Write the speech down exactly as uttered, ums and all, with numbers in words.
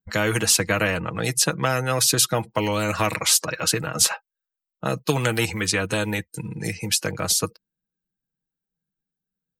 käy yhdessä käreena. No itse mä en ole siis kamppailujen harrastaja sinänsä. Mä tunnen ihmisiä, teen niiden ihmisten kanssa